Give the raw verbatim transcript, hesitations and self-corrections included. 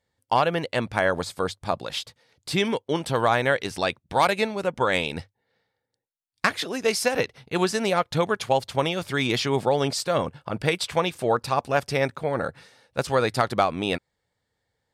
Ottoman Empire was first published. Tim Unterreiner is like Brodigan with a brain. Actually, they said it. It was in the October twelfth, twenty oh three issue of Rolling Stone, on page twenty-four, top left-hand corner. That's where they talked about me and